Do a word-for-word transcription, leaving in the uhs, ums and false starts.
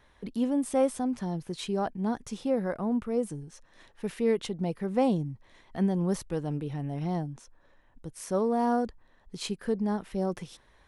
would even say sometimes that she ought not to hear her own praises, for fear it should make her vain, and then whisper them behind their hands, but so loud that she could not fail to hear.